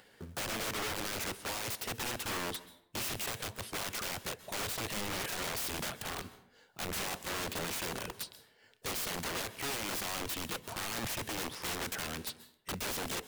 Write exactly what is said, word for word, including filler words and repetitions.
Betting on the organizer of flies, tipping, and tours, you should check out the fly trap at artisan hangar L L C dot com. I've dropped the link in the show notes. They sell direct to Amazon, so you get prime shipping and free returns. It doesn't get